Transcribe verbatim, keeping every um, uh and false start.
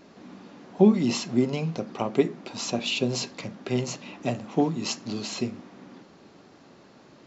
who is winning the public perceptions campaigns and who is losing